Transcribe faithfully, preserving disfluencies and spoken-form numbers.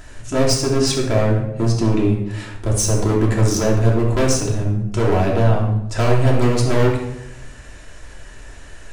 thus to disregard his duty, but simply because Zeb had requested him to lie down, telling him there was no